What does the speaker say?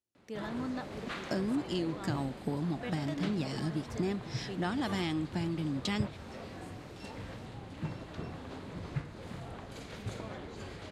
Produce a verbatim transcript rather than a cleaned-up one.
Ứng yêu cầu của một bạn thính giả ở Việt Nam, đó là bạn Phan Đình Tranh.